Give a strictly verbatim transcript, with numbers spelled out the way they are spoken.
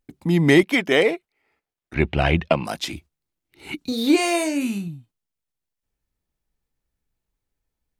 Let me make it, eh? replied Ammachi. Yay!